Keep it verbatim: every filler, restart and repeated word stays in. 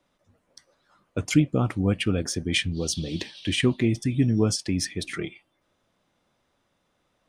A three-part virtual exhibition was made to showcase the university's history.